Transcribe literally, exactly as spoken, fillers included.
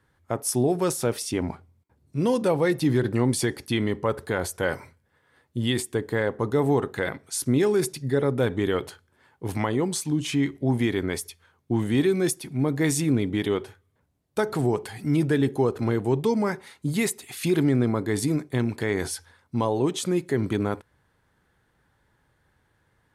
От слова совсем. Но давайте вернемся к теме подкаста. Есть такая поговорка: смелость города берет. В моем случае уверенность. Уверенность магазины берет. Так вот, недалеко от моего дома есть фирменный магазин эм ка эс – молочный комбинат.